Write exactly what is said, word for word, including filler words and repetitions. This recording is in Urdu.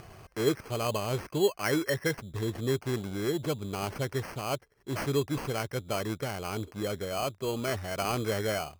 ایک خلاباز کو آئی ایس ایس بھیجنے کے لیے جب ناسا کے ساتھ اسرو کی شراکت داری کا اعلان کیا گیا تو میں حیران رہ گیا۔